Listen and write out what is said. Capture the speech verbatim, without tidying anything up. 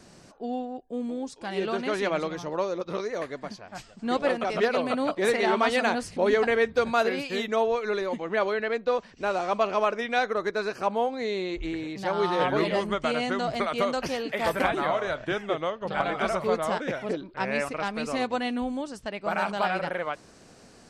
Uh, hummus, canelones... ¿Y entonces qué os lleva? ¿Lo que sobró del otro día o qué pasa? No, pero entiendo que el menú será que yo mañana voy a un evento en Madrid sí, sí. y no voy, le digo, pues mira, voy a un evento, nada, gambas gabardina, croquetas de jamón y, y no, sándwich de pollo. Me parece un plato... Entiendo que el... Con zanahoria, entiendo, ¿no? Con claro, palitas de zanahoria. Pues a mí, eh, a mí se me pone hummus, estaré contando la vida.